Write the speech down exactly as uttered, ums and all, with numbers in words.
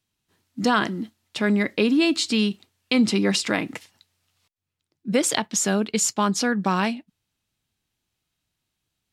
Done. Turn your A D H D into your strength. This episode is sponsored by